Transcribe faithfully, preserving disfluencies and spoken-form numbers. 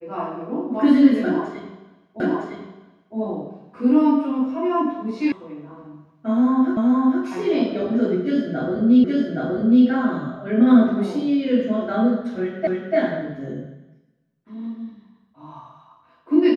내가 알기로 막 그지, 그지. 그래서 맞지. 어 어 맞지. 어 그런 좀 화려한 도시 거야. 아 확 아 확실히 알거든. 여기서 느껴진다. 언니 느껴진다. 언니가 얼마나 어. 도시를 좋아 나는 절대 절대 아니거든. 아 근데